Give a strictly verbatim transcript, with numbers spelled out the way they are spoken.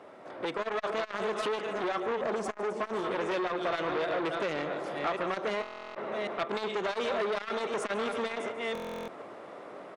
एक और वाक़या हज़रत शेख याकूब अली सानी रज़ियल्लाहु तआला अन्हु लिखते हैं, आप फरमाते हैं अपनी इब्तिदाई अय्याम तसानीफ में